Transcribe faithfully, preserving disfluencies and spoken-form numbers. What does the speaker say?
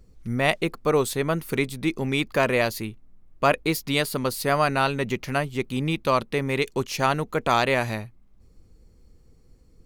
ਮੈਂ ਇੱਕ ਭਰੋਸੇਮੰਦ ਫਰਿੱਜ ਦੀ ਉਮੀਦ ਕਰ ਰਿਹਾ ਸੀ, ਪਰ ਇਸ ਦੀਆਂ ਸਮੱਸਿਆਵਾਂ ਨਾਲ ਨਜਿੱਠਣਾ ਯਕੀਨੀ ਤੌਰ 'ਤੇ ਮੇਰੇ ਉਤਸ਼ਾਹ ਨੂੰ ਘਟਾ ਰਿਹਾ ਹੈ।